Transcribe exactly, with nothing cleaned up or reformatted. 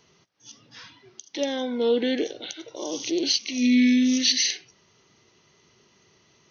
downloaded. I'll just use